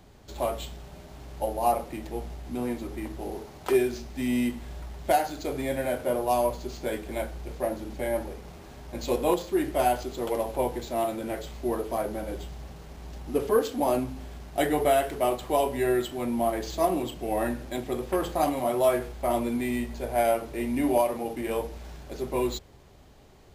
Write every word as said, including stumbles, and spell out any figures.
touched a lot of people, millions of people, is the facets of the internet that allow us to stay connected to friends and family. And so those three facets are what I'll focus on in the next four to five minutes. The first one, I go back about twelve years when my son was born, and for the first time in my life found the need to have a new automobile as opposed